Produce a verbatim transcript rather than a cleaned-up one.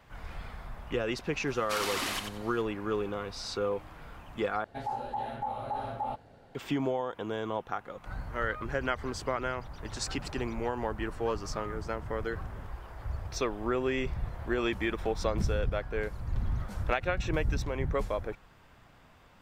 Yeah, these pictures are like really, really nice. So yeah, I, a few more and then I'll pack up. All right, I'm heading out from the spot now. It just keeps getting more and more beautiful as the sun goes down farther. It's a really, really beautiful sunset back there. And I can actually make this my new profile picture.